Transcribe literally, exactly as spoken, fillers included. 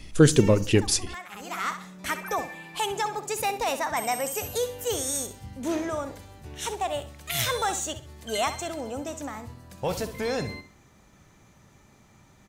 First about Gypsy. 아니라 각동 행정복지센터에서 만나볼 수 있지. 물론 한 달에 한 번씩 예약제로 운영되지만 어쨌든